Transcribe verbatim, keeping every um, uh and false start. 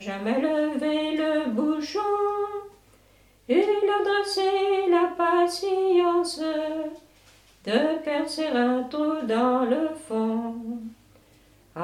jamais lever le bouchon et l'adresser la patience, de cœur serein tout dans le fond.